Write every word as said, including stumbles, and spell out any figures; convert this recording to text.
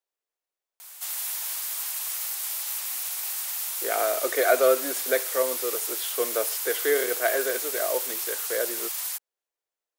Ja, okay, also dieses Select From und so, das ist schon das, der schwerere Teil. Also es ist ja auch nicht sehr schwer, dieses